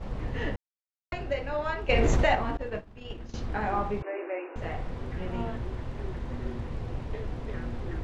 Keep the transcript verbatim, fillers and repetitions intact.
That no one can step onto the beach, I'll be very, very sad. Really.